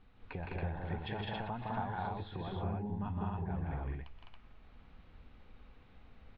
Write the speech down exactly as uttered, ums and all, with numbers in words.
que hasta la fecha Funhouse es su álbum más memorable.